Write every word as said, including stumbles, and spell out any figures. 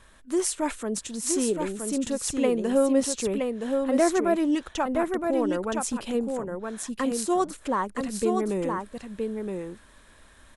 This reference to the ceiling seemed to explain the whole mystery, and everybody looked up at the corner whence he came from, and saw the flag that had been removed.